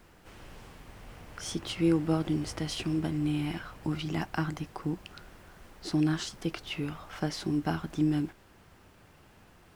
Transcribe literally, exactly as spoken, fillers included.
Située au bord d'une station balnéaire aux villas art déco, son architecture façon barre d'immeuble